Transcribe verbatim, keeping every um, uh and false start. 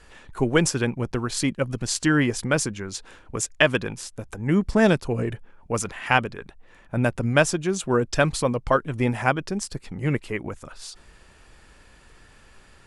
Coincident with the receipt of the mysterious messages was evidence that the new planetoid was inhabited, and that the messages were attempts on the part of the inhabitants to communicate with us.